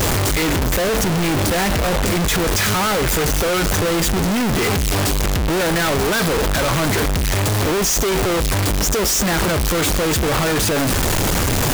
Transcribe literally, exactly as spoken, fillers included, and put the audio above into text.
It vaulted me back up into a tie for third place with you, Dave. We are now level at one hundred. Liz Staple still snapping up first place with one hundred seven.